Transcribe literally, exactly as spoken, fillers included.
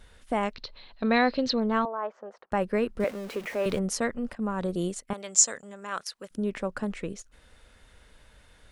fact, Americans were now licensed by Great Britain to trade in certain commodities and in certain amounts with neutral countries.